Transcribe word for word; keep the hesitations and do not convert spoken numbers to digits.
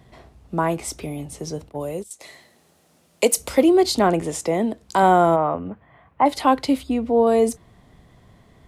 my experiences with boys, it's pretty much non-existent. Um, I've talked to a few boys.